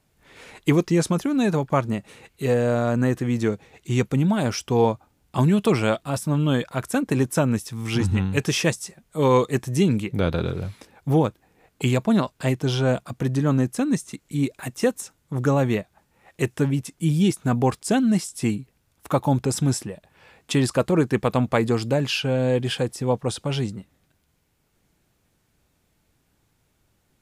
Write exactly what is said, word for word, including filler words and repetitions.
И вот я смотрю на этого парня, э, на это видео, и я понимаю, что а у него тоже основной акцент или ценность в жизни mm-hmm. — это счастье, э, это деньги. Да-да-да. Вот. И я понял, а это же определенные ценности, и отец в голове — это ведь и есть набор ценностей в каком-то смысле, через который ты потом пойдешь дальше решать все вопросы по жизни.